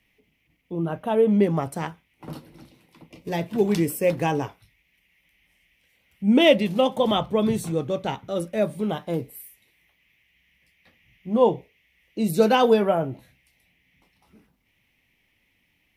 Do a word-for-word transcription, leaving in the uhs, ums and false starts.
una carry May matter like people wey dey sell gala. May did not come and promise your daughter as heaven and earth. No, it's the other way around.